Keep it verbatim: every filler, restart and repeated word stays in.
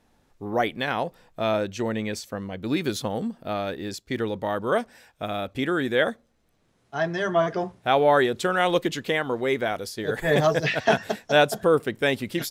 Right now, uh, joining us from, I believe, his home uh, is Peter LaBarbera. Uh, Peter, are you there? I'm there, Michael. How are you? Turn around, look at your camera, wave at us here. Okay, how's that? That's perfect. Thank you. Keep